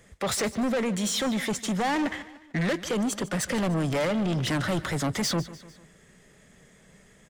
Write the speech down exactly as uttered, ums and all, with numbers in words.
Pour cette nouvelle édition du festival, le pianiste Pascal Amoyel, il viendra y présenter son